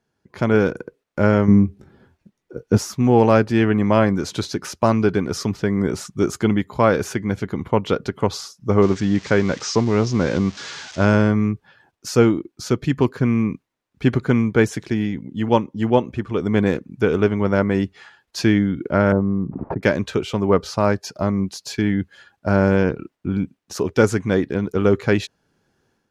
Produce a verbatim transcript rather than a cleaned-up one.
kind of um, a small idea in your mind that's just expanded into something that's that's going to be quite a significant project across the whole of the U K next summer, isn't it? And um, so so people can people can basically you want you want people at the minute that are living with M E to um, to get in touch on the website and to uh, l- sort of designate an, a location